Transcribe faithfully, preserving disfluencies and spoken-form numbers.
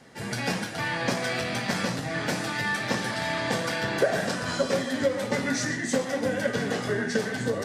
The way you go when the sheets on your head, the picture is right.